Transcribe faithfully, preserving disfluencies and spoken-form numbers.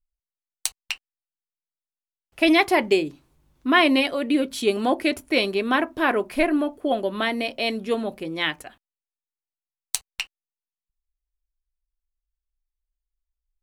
Kenyatta Day. Mae ne odiochieng' moket thenge mar paro ker mokwongo mane en Jomo Kenyatta.